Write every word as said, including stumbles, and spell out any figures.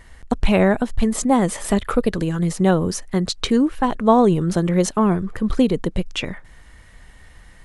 A pair of pince-nez sat crookedly on his nose, and two fat volumes under his arm completed the picture.